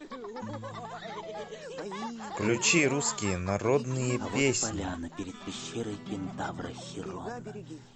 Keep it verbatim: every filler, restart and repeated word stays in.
Включи русские народные песни. Поляна перед пещерой кентавра Хирона.